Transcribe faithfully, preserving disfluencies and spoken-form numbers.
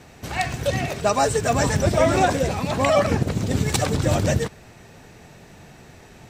दबा से दबा से